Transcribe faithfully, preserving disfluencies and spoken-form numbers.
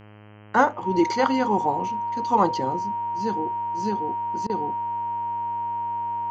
un rue des Clairières Oranges, quatre-vingt-quinze, zéro zéro zéro.